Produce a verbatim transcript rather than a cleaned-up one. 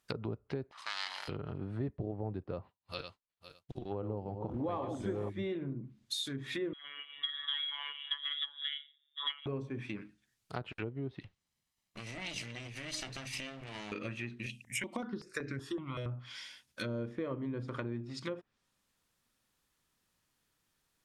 Ça doit être euh, V pour Vendetta. Voilà. Voilà. Ou alors encore. Waouh, ce euh... film, ce film. Dans ce film. Ah, tu l'as vu aussi? Oui, je l'ai vu, c'est un film. Euh, je, je, je crois que c'est un film euh, euh, fait en dix-neuf cent quatre-vingt-dix-neuf.